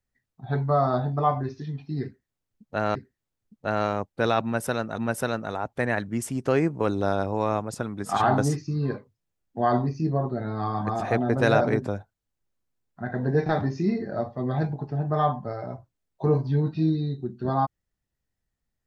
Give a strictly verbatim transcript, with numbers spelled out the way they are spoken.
احب احب العب بلاي ستيشن كتير. آه آه بتلعب مثلا مثلا العاب تاني على البي سي طيب، ولا هو مثلا بلاي ستيشن على البي بس؟ سي، وعلى البي سي برضه يعني انا انا بتحب تلعب ايه بادئ. طيب؟ انا كان بدايتي على البي سي، فبحب كنت بحب العب كول اوف ديوتي، كنت بلعب